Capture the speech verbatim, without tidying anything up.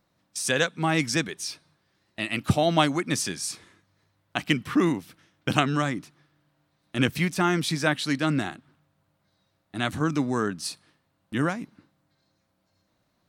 set up my exhibits, and, and call my witnesses. I can prove that I'm right. And a few times she's actually done that. And I've heard the words, "You're right."